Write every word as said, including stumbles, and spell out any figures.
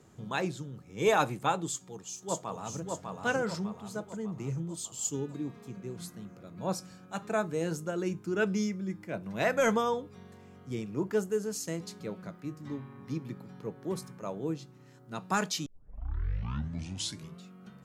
mais um Reavivados por Sua Palavra, sua palavra para juntos palavra, aprendermos palavra, sobre o que Deus tem para nós através da leitura bíblica, não é, meu irmão? E em Lucas dezessete, que é o capítulo bíblico proposto para hoje, na parte I, vemos o seguinte: